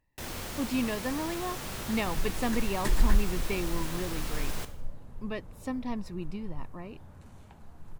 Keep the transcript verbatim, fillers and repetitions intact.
Oh, do you know them really well? No, but somebody else told me that they were really great. But sometimes we do that, right?